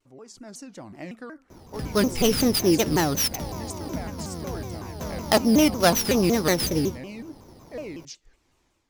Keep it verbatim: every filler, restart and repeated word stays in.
Voice message on Anchor. When patients need it most. At Midwestern University. Name, age,